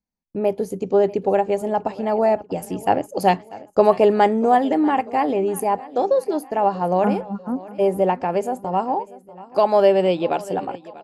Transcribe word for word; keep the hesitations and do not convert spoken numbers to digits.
meto este tipo de tipografías en la página web y así, ¿sabes? O sea, como que el manual de marca le dice a todos los trabajadores, Ajá. desde la cabeza hasta abajo, cómo debe de llevarse la marca.